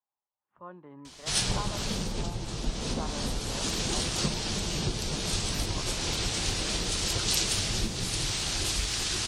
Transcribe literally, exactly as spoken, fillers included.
Von den Grenzarbeitern